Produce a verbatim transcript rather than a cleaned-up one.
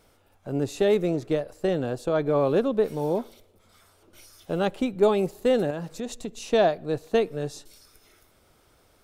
and the shavings get thinner, so I go a little bit more, and I keep going thinner just to check the thickness